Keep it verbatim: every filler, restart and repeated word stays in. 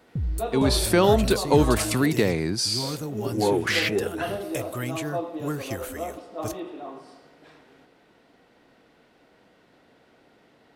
It was filmed over three days. You're the ones Whoa, who shit. Done it. At Grainger, we're here for you. With